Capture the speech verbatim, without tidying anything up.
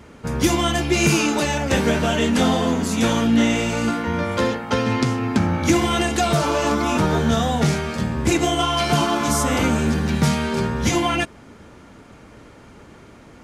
You wanna be where everybody knows your name. You wanna go where people know people are all the same. You wanna